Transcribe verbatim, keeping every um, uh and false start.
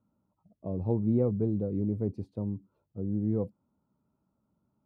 uh, how we have built a unified system, uh, we have